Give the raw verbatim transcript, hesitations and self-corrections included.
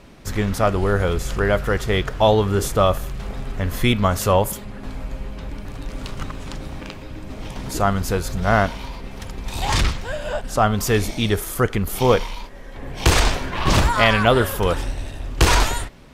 Let's get inside the warehouse right after I take all of this stuff and feed myself. Simon says that. Simon says eat a frickin' foot. And another foot.